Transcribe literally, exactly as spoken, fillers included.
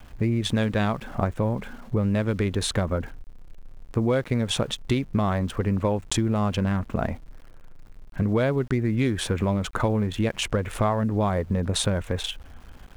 These, no doubt, I thought, will never be discovered. The working of such deep mines would involve too large an outlay. And where would be the use as long as coal is yet spread far and wide near the surface?